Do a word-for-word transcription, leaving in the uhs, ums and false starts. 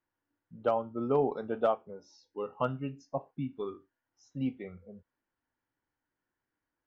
Down below in the darkness were hundreds of people sleeping in